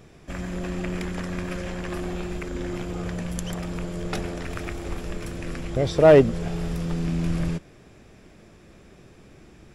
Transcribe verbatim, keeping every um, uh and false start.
Test ride.